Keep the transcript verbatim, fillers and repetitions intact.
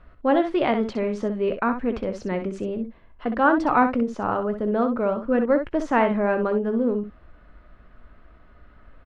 One of the editors of the Operatives magazine had gone to Arkansas with a mill girl who had worked beside her among the loom.